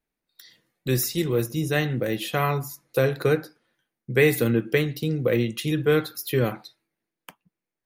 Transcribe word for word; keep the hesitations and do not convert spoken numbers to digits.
The seal was designed by Charles Talcott based on a painting by Gilbert Stuart.